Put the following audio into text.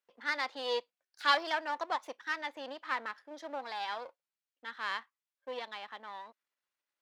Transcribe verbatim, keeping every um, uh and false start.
ห้า นาที คราวที่แล้วน้องก็บอก สิบห้า นาที นี่ผ่านมาครึ่งชั่วโมงแล้วนะคะ คือยังไงอะคะน้อง?